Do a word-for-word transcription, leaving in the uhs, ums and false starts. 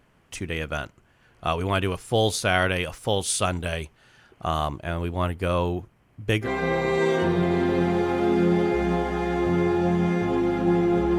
two-day event. Uh, we want to do a full Saturday, a full Sunday, um, and we want to go bigger.